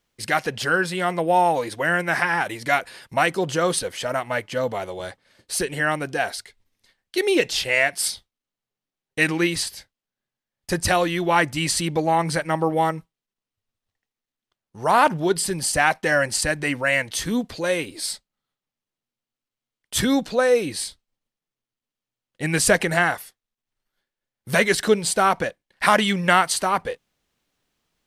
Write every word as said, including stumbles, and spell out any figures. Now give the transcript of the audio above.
He's got the jersey on the wall. He's wearing the hat. He's got Michael Joseph, shout out Mike Joe, by the way, sitting here on the desk. Give me a chance, at least, to tell you why D C belongs at number one. Rod Woodson sat there and said they ran two plays. Two plays in the second half. Vegas couldn't stop it. How do you not stop it?